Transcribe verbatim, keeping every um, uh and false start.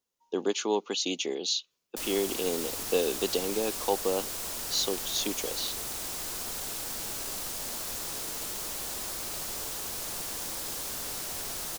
The ritual procedures appeared in the Vedanga Kalpa Sutras.